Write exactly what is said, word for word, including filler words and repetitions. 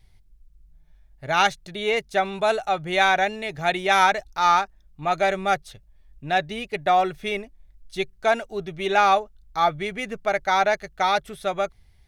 राष्ट्रीय चम्बल अभयारण्य घड़ियाल आ मगरमच्छ, नदीक डॉल्फिन, चिक्कन ऊदबिलाव आ विविध प्रकारक काछुसभक